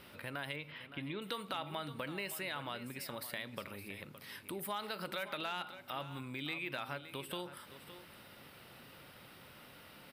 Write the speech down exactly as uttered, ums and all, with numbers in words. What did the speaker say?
कहना है कि न्यूनतम तापमान बढ़ने से आम आदमी की समस्याएं बढ़ रही है। तूफान का खतरा टला, अब मिलेगी राहत। दोस्तों